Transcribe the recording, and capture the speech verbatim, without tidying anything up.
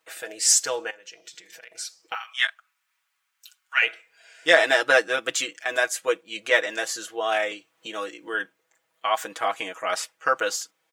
and he's still managing to do things. Um, yeah. Right. Yeah, and uh, but but you and that's what you get, and this is why, you know, we're often talking across purpose